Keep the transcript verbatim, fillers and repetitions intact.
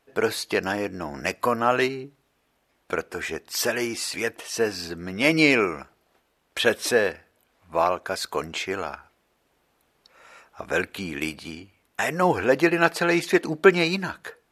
prostě najednou nekonali, protože celý svět se změnil. Přece válka skončila. A velký lidi najednou hleděli na celý svět úplně jinak.